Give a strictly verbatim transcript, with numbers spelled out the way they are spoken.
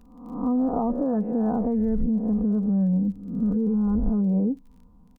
There are also lectures at other European centers of learning, including Montpellier,